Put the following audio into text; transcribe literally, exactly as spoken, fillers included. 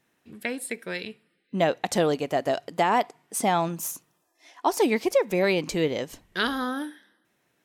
Basically. No, I totally get that, though. That sounds... Also, your kids are very intuitive. Uh-huh.